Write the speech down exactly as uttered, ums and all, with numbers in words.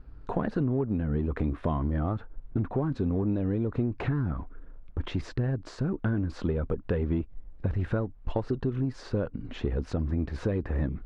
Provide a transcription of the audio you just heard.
Quite an ordinary-looking farmyard, and quite an ordinary-looking cow, but she stared so earnestly up at Davy that he felt positively certain she had something to say to him.